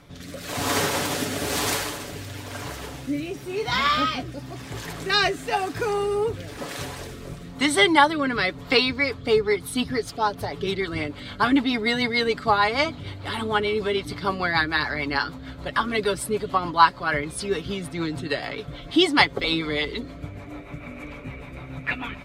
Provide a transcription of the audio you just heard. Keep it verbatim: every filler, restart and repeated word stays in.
Did you see that? That was so cool. This is another one of my favorite, favorite secret spots at Gatorland. I'm gonna be really, really quiet. I don't want anybody to come where I'm at right now. But I'm gonna go sneak up on Blackwater and see what he's doing today. He's my favorite. Come on.